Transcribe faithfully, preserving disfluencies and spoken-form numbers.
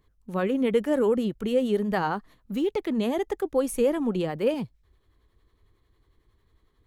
வழி நெடுக ரோடு இப்படியே இருந்தா வீட்டுக்கு நேரத்துக்கு போய் சேர முடியாதே.